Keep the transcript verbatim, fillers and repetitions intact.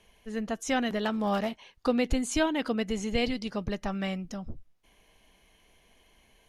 Rappresentazione dell'amore come tensione e come desiderio di completamento.